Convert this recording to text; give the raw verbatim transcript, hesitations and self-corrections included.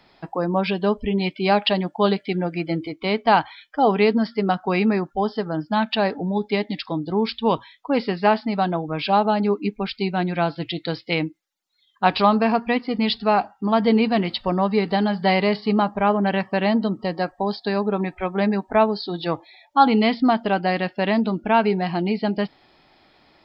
koje može doprinijeti jačanju kolektivnog identiteta kao vrijednostima koje imaju poseban značaj u multietničkom društvu koje se zasniva na uvažavanju i poštivanju različitosti. A član B H predsjedništva Mladen Ivanić ponovio je danas da R S ima pravo na referendum te da postoje ogromni problemi u pravosuđu, ali ne smatra da je referendum pravi mehanizam da